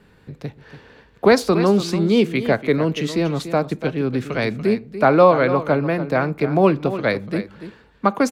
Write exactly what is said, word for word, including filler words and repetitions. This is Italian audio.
Questo non significa che non ci siano stati periodi freddi, talora e localmente anche molto freddi, ma questo